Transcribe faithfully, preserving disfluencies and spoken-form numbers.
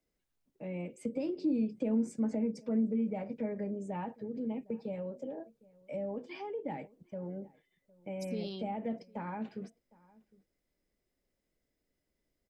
É, você tem que ter um- uma certa disponibilidade para organizar tudo, né? Porque é outra, é outra realidade. Então, é, até Sim. adaptar tudo